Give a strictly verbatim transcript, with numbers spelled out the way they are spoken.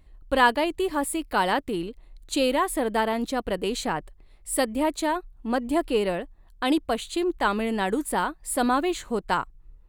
प्रागैतिहासिक काळातील चेरा सरदारांच्या प्रदेशात सध्याच्या मध्य केरळ आणि पश्चिम तामिळनाडूचा समावेश होता.